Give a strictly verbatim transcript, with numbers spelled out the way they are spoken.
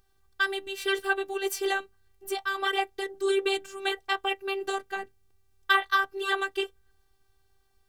আমি বিশেষভাবে বলেছিলাম যে আমার একটা দুই বেডরুমের অ্যাপার্টমেন্ট দরকার, আর আপনি আমাকে